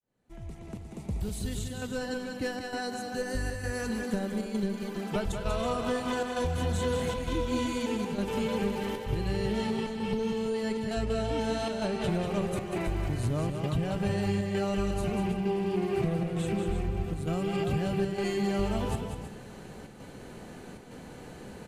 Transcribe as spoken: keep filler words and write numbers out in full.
دوست شبت که از دل تمینه بچه ها به نتیجه رفیق دلم بوی کبک یارات زان کبه یاراتون زان کبه یاراتون